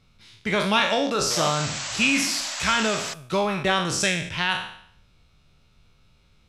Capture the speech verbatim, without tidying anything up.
Because my oldest son, he's kind of going down the same path